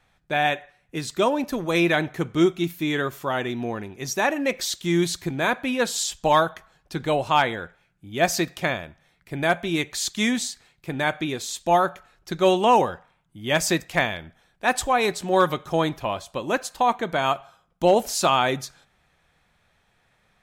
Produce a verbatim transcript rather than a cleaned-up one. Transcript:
that is going to wait on Kabuki Theater Friday morning. Is that an excuse? Can that be a spark to go higher? Yes, it can. Can that be an excuse? Can that be a spark to go lower? Yes, it can. That's why it's more of a coin toss. But let's talk about both sides.